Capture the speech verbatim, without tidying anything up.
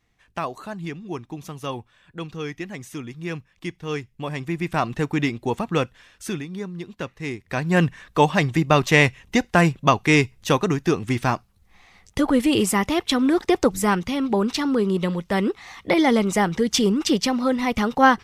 tạo khan hiếm nguồn cung xăng dầu, đồng thời tiến hành xử lý nghiêm, kịp thời mọi hành vi vi phạm theo quy định của pháp luật, xử lý nghiêm những tập thể, cá nhân có hành vi bao che, tiếp tay, bảo kê cho các đối tượng vi phạm. Thưa quý vị, giá thép trong nước tiếp tục giảm thêm bốn trăm mười nghìn đồng một tấn. Đây là lần giảm thứ chín chỉ trong hơn hai tháng qua.